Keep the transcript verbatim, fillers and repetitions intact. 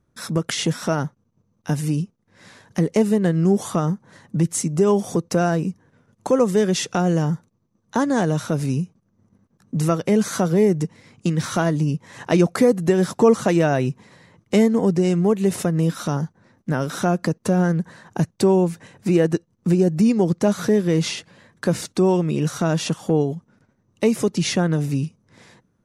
אך בקשך, אבי, על אבן אנוחה, בצידי אורחותיי, כל עובר אשאלה, אנה הלך אבי? דבר אל חרד הנחה לי, היוקד דרך כל חיי, אין עוד אעמוד לפניך, נערך הקטן, הטוב, ויד, וידי מורתה חרש, כפתור מעילך השחור. איפה תישן אבי?